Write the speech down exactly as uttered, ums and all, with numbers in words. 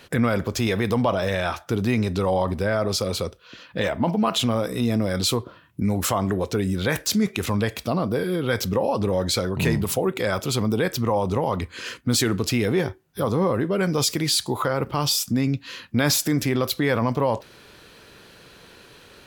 N H L på tv, de bara äter, det är inget drag där och så här, så att är man på matcherna i N H L så nog fan låter det rätt mycket från läktarna. Det är rätt bra drag. Okej, okay, mm. då folk äter så, men det är rätt bra drag. Men ser du på tv, ja då hör du ju varenda skridskoskär, passning, nästintill att spelarna pratar.